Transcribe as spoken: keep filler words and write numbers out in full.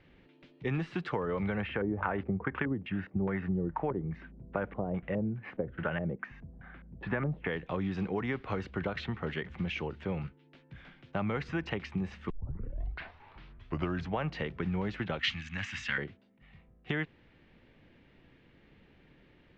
In this tutorial, I'm going to show you how you can quickly reduce noise in your recordings by applying M Spectral Dynamics. To demonstrate, I'll use an audio post-production project from a short film. Now, most of the takes in this film, but there is one take where noise reduction is necessary. Here